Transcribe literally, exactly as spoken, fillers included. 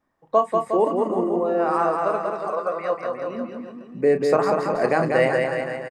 حطها في الفرن وعلى درجة حرارة مية وتمانين ب بصراحة بتبقى جامدة يعني.